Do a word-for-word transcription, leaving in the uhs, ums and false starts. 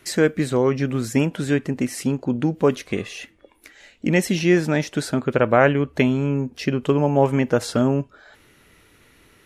Esse é o episódio duzentos e oitenta e cinco do podcast. E nesses dias na instituição que eu trabalho tem tido toda uma movimentação